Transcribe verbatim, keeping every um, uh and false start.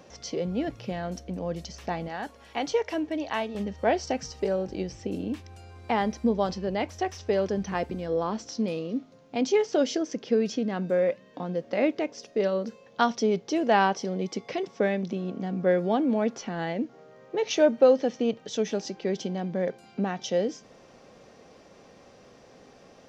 to a new account in order to sign up. Enter your company I D in the first text field you see and move on to the next text field and type in your last name. Enter your social security number on the third text field. After you do that, you'll need to confirm the number one more time. Make sure both of the social security number matches.